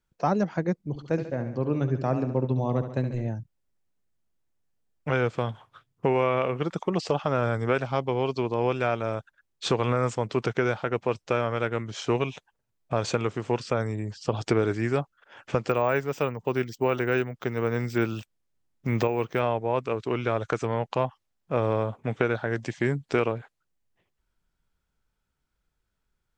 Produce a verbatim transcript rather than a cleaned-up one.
تتعلم حاجات مختلفة، يعني ضروري انك تتعلم برضو مهارات تانية يعني. ايوه فاهم. هو غير ده كله الصراحة انا يعني بقالي حابة برضه بدور لي على شغلانة صنطوطة كده، حاجة بارت تايم اعملها جنب الشغل، علشان لو في فرصة يعني الصراحة تبقى لذيذة. فانت لو عايز مثلا فاضي الاسبوع اللي جاي ممكن نبقى ننزل ندور كده مع بعض، او تقول لي على كذا موقع آه ممكن الاقي الحاجات دي فين، إنت ايه رأيك؟